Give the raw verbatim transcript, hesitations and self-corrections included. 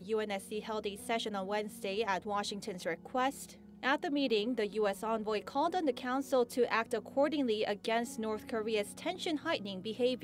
U N S C held a session on Wednesday at Washington's request. At the meeting, the U S envoy called on the Council to act accordingly against North Korea's tension-heightening behavior.